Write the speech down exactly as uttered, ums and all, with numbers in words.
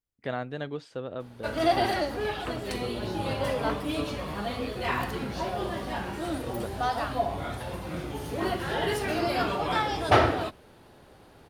كان عندنا جثة بقى ب... 맞아.